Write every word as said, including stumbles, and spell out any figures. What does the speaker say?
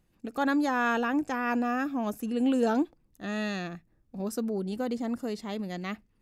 แล้วก็น้ำยาล้างจานนะห่อสีเหลืองๆอ่าโอ้โหสบู่นี้ก็ดิฉันเคยใช้เหมือนกันนะ